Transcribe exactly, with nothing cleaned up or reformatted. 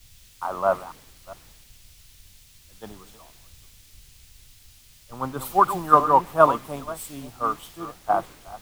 I love it. And then he was gone. And when this fourteen-year-old girl, Kelly, came to see her student pastor,